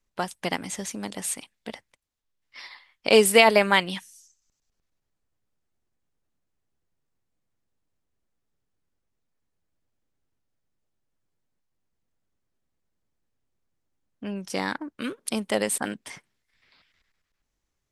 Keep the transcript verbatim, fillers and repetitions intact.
Va, espérame, eso sí me la sé. Espérate. Es de Alemania. Mm, ya, mm, interesante.